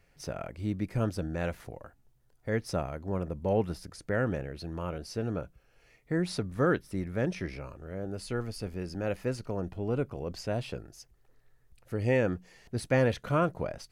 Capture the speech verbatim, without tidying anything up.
Herzog, he becomes a metaphor. Herzog, one of the boldest experimenters in modern cinema, here subverts the adventure genre in the service of his metaphysical and political obsessions. For him, the Spanish conquest